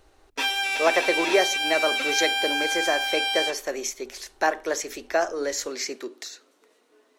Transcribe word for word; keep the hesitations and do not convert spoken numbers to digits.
La categoria assignada al projecte només és a efectes estadístics, per classificar les sol·licituds.